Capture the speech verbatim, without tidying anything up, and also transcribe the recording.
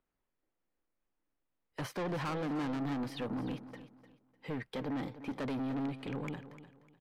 Jag stod i hallen mellan hennes rum och mitt. Hukade mig, tittade in genom nyckelhålet.